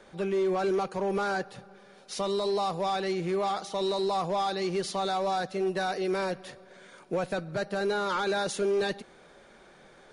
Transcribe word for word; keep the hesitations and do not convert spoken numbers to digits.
والمكرمات صلى الله عليه وصلى الله عليه صلوات دائمات وثبتنا على سنته